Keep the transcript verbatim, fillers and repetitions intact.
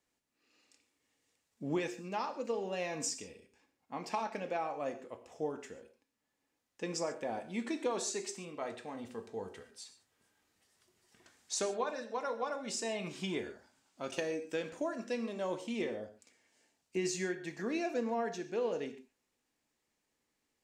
With, not with a landscape. I'm talking about like a portrait. Things like that. You could go sixteen by twenty for portraits. So what is what are what are we saying here? Okay, the important thing to know here is your degree of enlargeability